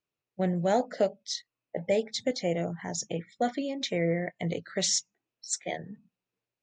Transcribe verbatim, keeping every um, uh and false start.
When well cooked, a baked potato has a fluffy interior and a crisp skin.